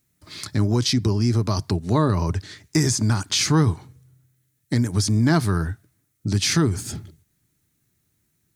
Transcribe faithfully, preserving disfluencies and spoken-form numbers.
and what you believe about the world is not true. And it was never the truth.